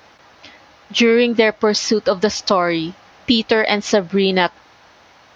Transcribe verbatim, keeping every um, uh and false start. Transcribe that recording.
During their pursuit of the story, Peter and Sabrina